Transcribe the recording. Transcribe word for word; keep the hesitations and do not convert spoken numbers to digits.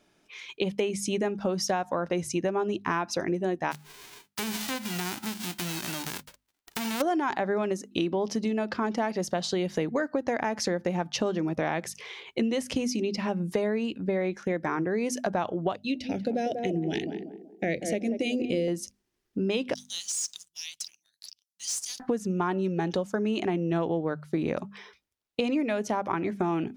if they see them post stuff or if they see them on the apps or anything like that, they should not be keeping you in a loop. I know that not everyone is able to do no contact, especially if they work with their ex or if they have children with their ex. In this case, you need to have very, very clear boundaries about what you talk about and when. All right, second thing is make a list of why it didn't work. This step was monumental for me, and I know it will work for you. In your notes app on your phone,